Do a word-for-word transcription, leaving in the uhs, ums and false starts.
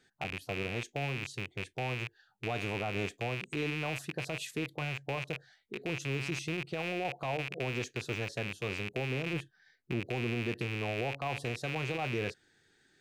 A administradora responde, o síndico responde, o advogado responde, ele não fica satisfeito com a resposta e continua insistindo que é um local onde as pessoas recebem suas encomendas, o condomínio determinou um local, você recebe uma geladeira.